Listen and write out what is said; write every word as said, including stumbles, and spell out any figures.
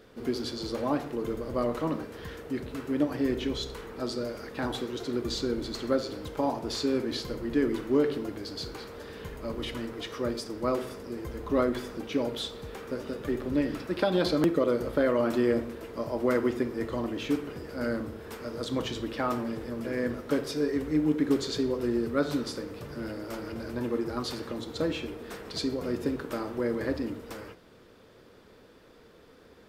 Businesses is the lifeblood of, of our economy. You, we're not here just as a, a council that just delivers services to residents. Part of the service that we do is working with businesses, uh, which means which creates the wealth, the, the growth, the jobs that, that people need. They can, yes, and we've got a, a fair idea of where we think the economy should be, um, as much as we can. Um, but uh, it, it would be good to see what the residents think, uh, and, and anybody that answers the consultation, to see what they think about where we're heading.